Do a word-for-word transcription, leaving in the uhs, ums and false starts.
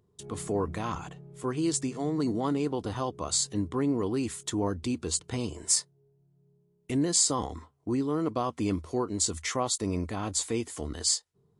before God, for He is the only one able to help us and bring relief to our deepest pains. In this psalm, we learn about the importance of trusting in God's faithfulness.